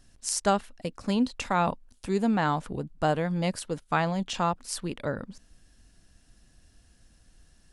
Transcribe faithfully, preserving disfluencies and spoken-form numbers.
Stuff a cleaned trout through the mouth with butter mixed with finely chopped sweet herbs.